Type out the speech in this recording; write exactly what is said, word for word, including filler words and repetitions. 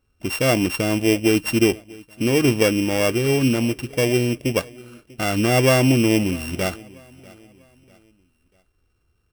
ku ssaawa musanvu ogw'ekiro n'oluvannyuma wabeewo namutikwa w'enkuba anaabaamu n'omuzira.